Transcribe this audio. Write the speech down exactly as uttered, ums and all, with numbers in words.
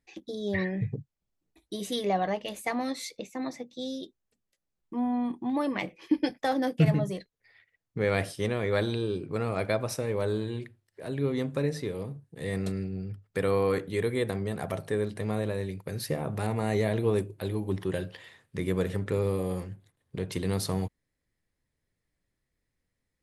Y, y sí, la verdad que estamos, estamos aquí mm, muy mal. Todos nos queremos ir. Me imagino, igual, bueno, acá pasa igual algo bien parecido, en- pero yo creo que también, aparte del tema de la delincuencia, va más allá algo de algo cultural, de que, por ejemplo, los chilenos somos